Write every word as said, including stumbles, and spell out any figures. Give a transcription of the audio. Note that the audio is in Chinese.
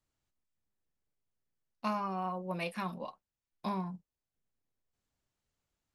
啊，我没看过。嗯。